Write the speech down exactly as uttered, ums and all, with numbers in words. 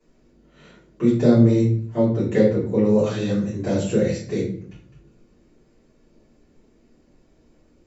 please tell me how to get to Kolam Ayer Industrial Estate